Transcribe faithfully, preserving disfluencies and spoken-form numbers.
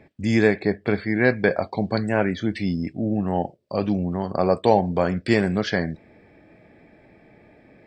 Dire che preferirebbe accompagnare i suoi figli uno ad uno alla tomba in piena innocenza